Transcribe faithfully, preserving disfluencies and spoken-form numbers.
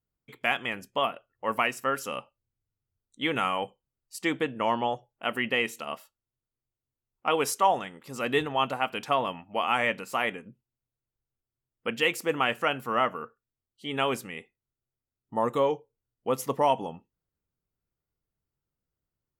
Batman's butt, or vice versa. You know, stupid, normal, everyday stuff. I was stalling because I didn't want to have to tell him what I had decided. But Jake's been my friend forever. He knows me. Marco, what's the problem?